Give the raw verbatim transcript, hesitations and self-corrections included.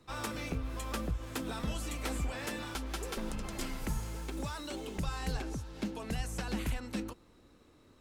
La música suena cuando tú bailas, pones a la gente